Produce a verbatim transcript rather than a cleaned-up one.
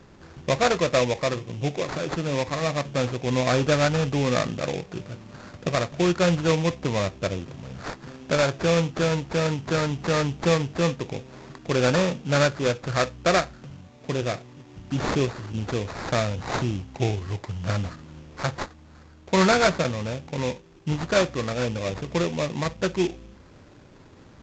分かる方は分かるけど、僕は最初ね、分からなかったんですよ。この間がね、どうなんだろうというか。だからこういう感じで思ってもらったらいいと思います。だから、ちょんちょんちょんちょんちょんちょんちょんとこう、これがね、ななつやってはったら、これがいち小節、に小節、さん、よん、ご、ろく、なな、はち。この長さのね、この短いと長いのがあるんですよ。これ、ま、全く